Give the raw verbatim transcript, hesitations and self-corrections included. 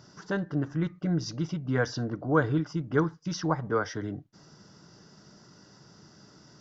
Tuffta n tneflit timezgit i d-yersen deg wahil tigawt tis waḥed u ɛecrin.